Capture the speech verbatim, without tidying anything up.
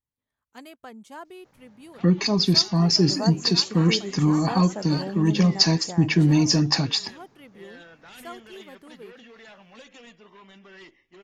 Burkell's response is interspersed throughout the original text, which remains untouched.